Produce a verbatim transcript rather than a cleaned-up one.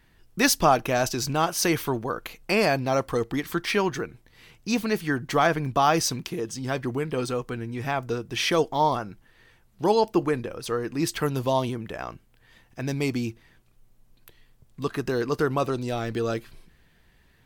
This podcast is not safe for work and not appropriate for children. Even if you're driving by some kids and you have your windows open and you have the, the show on, roll up the windows or at least turn the volume down. And then maybe look at their look their mother in the eye and be like,